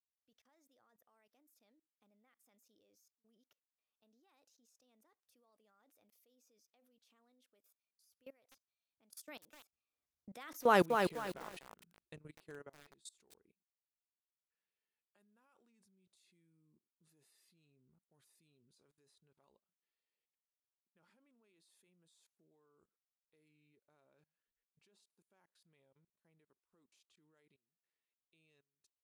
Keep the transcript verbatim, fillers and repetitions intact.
because the odds are against him, and in that sense he is weak, and yet he stands up to all the odds and faces every challenge with spirit and strength. That's why we why, care why, about why. him, and we care about his story. And that leads me to the theme or themes of this novella. Now, Hemingway is famous for a uh, just the facts, ma'am, kind of approach to writing. And